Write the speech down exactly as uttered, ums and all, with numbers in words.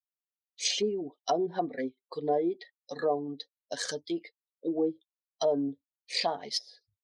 Lliw yng Nghymru gwneud rownd ychydig wy yn llaes.